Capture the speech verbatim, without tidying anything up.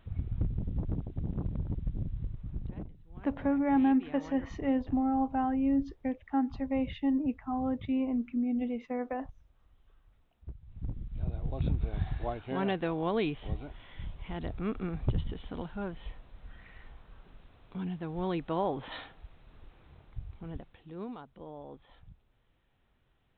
The program emphasis is moral values, earth conservation, ecology, and community service. Yeah, that wasn't a white hair. One of the woolies was it? Had a, mm-mm, just his little hooves. One of the woolly bulls. One of the pluma bulls.